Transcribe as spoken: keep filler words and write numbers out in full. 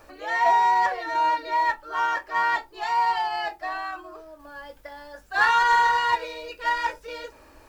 Не плакать некому, мать-то старенькая сестра.